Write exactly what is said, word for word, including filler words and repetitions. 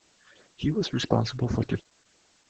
He was responsible for the